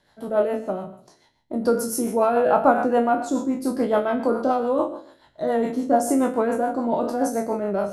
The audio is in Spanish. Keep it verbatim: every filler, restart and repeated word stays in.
naturaleza. Entonces igual, aparte de Machu Picchu que ya me han contado, eh, quizás sí me puedes dar como otras recomendaciones.